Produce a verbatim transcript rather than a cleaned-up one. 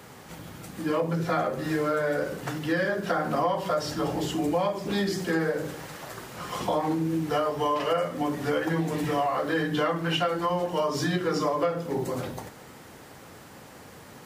یا به تعبیر دیگه تنها فصل خصومات نیست که خان در واقع مدعی و مدعی علیه جمع بشن و قاضی قضاوت بکنن.